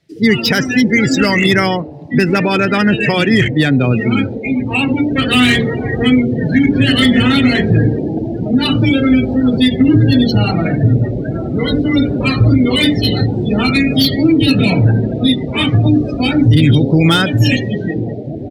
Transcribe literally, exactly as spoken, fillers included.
یک تصدیق اسلامی را به زبالدان تاریخ بیندازیم. این حکومت